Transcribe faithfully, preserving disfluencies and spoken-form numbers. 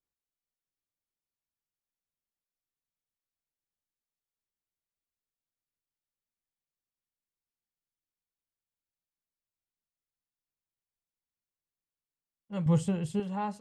嗯，不是，是他